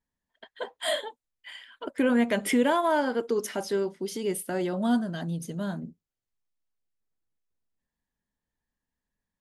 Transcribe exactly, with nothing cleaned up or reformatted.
어 그럼 약간 드라마가 또 자주 보시겠어요? 영화는 아니지만.